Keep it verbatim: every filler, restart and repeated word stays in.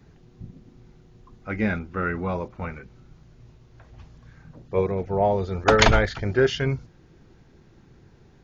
Again, very well appointed. Boat overall is in very nice condition.